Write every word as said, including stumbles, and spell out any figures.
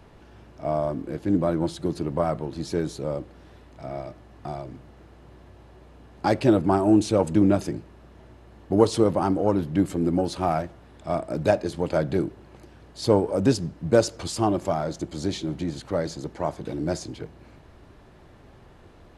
Um, if anybody wants to go to the Bible, he says, uh, uh, um, I can of my own self do nothing, but whatsoever I'm ordered to do from the Most High, uh, that is what I do. So uh, this best personifies the position of Jesus Christ as a prophet and a messenger.